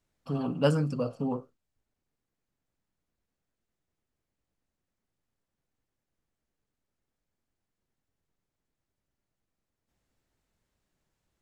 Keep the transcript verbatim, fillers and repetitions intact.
طول لازم تبقى طول.